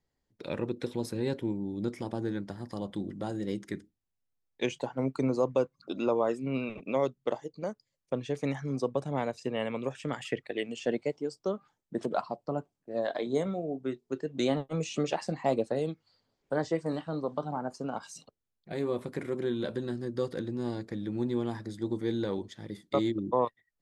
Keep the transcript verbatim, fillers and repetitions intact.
قربت تخلص اهيت، ونطلع بعد الامتحانات على طول بعد العيد كده. قشطة، احنا ممكن نظبط لو عايزين نقعد براحتنا. فانا شايف ان احنا نظبطها مع نفسنا، يعني ما نروحش مع الشركة، لان الشركات يا اسطى بتبقى حاطة لك آه، ايام وبتبقى يعني مش مش احسن حاجة، فاهم؟ فانا شايف ان احنا نظبطها مع نفسنا احسن. ايوه، فاكر الراجل اللي قابلنا هناك دوت قال لنا كلموني وانا هحجز لكم فيلا ومش عارف طب ايه و... اه